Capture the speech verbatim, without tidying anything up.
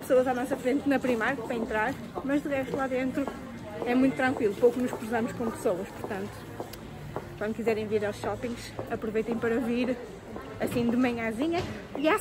Pessoas à nossa frente na Primark para entrar, mas de resto lá dentro é muito tranquilo, pouco nos cruzamos com pessoas, portanto, quando quiserem vir aos shoppings, aproveitem para vir assim de manhãzinha. E